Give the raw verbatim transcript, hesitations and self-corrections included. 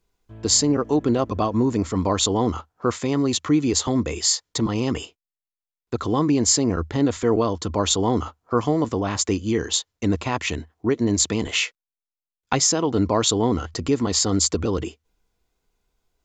The singer opened up about moving from Barcelona, her family's previous home base, to Miami. The Colombian singer penned a farewell to Barcelona, her home of the last eight years, in the caption, written in Spanish. "I settled in Barcelona to give my son stability.